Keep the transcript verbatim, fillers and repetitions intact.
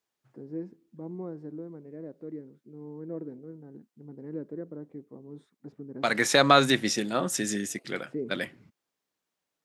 Entonces, vamos a hacerlo de manera aleatoria, no no en orden, ¿no? En ale de manera aleatoria para que podamos responder Para así. que sea más difícil, ¿no? Sí, sí, sí, claro. Sí. Dale.